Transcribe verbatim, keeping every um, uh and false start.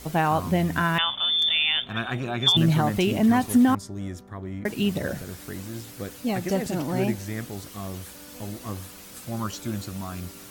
out, then I and I, I guess eating healthy, and that's not is probably either. Better phrases, but yeah, I guess definitely. I have good examples of, of of former students of mine